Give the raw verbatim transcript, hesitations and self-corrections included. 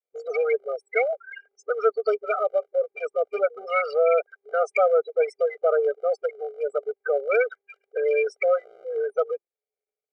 z dużą jednostką, z tym, że tutaj awan port jest na tyle duży, że na stałe tutaj stoi parę jednostek, głównie zabytkowych, stoi zabytkowych